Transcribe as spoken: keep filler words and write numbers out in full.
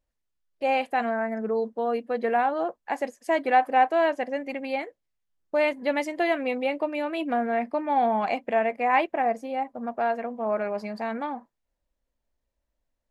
que está nueva en el grupo y pues yo la hago hacer, o sea, yo la trato de hacer sentir bien, pues yo me siento también bien conmigo misma, no es como esperar a que hay para ver si ya después me puede hacer un favor o algo así, o sea, no.